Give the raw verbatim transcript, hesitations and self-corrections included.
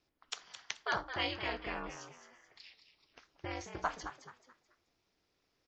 Well, there you go, girls. There's the butter.